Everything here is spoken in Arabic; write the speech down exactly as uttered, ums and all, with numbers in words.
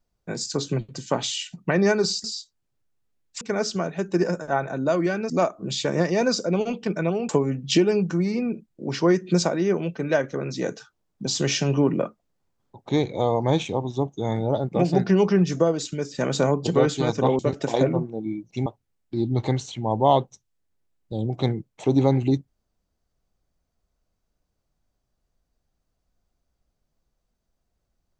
يانس ما تنفعش، مع ان يانس ممكن اسمع الحته دي يعني اللاو يانس، لا مش يعني يانس، انا ممكن انا ممكن فور جيلن جرين وشويه ناس عليه، وممكن لاعب كمان زياده، بس مش هنقول لا. اوكي اه ماشي اه بالظبط يعني، لا انت ممكن اصلا ممكن ممكن جباري سميث، يعني مثلا احط جباري دلوقتي سميث لو هتضحي باكتف بلعيبه حلو. من التيم، بيبنوا كيمستري مع بعض. يعني ممكن فريدي فان فليت.